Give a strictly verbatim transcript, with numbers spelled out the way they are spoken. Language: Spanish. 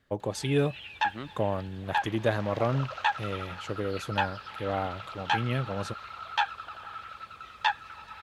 o cocido uh-huh. con las tiritas de morrón. Eh, yo creo que es una que va como piña, como eso.